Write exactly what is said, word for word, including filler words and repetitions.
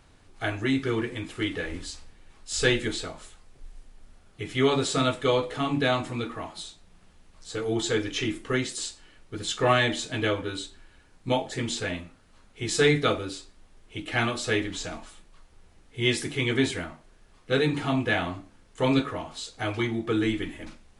and rebuild it in three days, save yourself. If you are the Son of God, come down from the cross." So also the chief priests, with the scribes and elders, mocked him, saying, "He saved others, he cannot save himself. He is the King of Israel. Let him come down from the cross, and we will believe in him."